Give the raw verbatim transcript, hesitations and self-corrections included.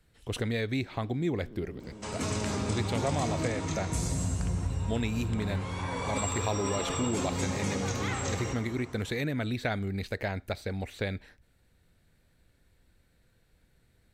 Koska mie vihaan, kun miulle tyrkytetään. Sitten se on samalla se, että moni ihminen varmasti haluaisi kuulla sen enemmänkin. Ja sitten mä oonkin yrittänyt sen enemmän lisämyynnistä kääntää semmoiseen